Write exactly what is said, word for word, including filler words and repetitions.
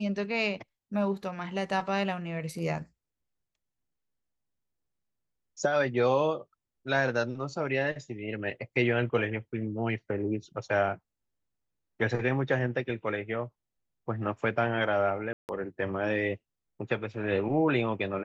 siento que me gustó más la etapa de la universidad. Sabes, yo la verdad no sabría decidirme. Es que yo en el colegio fui muy feliz. O sea, yo sé que hay mucha gente que el colegio pues no fue tan agradable por el tema de muchas veces de bullying o que no